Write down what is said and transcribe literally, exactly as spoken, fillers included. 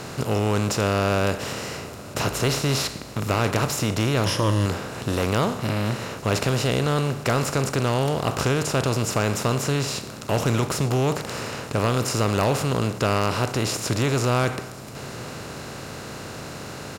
Und äh, tatsächlich gab es die Idee ja schon länger. Mhm. Aber ich kann mich erinnern, ganz, ganz genau, April zweitausendzweiundzwanzig, auch in Luxemburg, da waren wir zusammen laufen und da hatte ich zu dir gesagt,